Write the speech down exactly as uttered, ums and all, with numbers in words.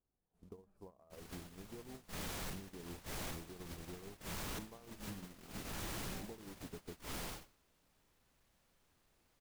došla aj v nedelu, nedelu, nedelu, nedelu, mali, boli určité pekné.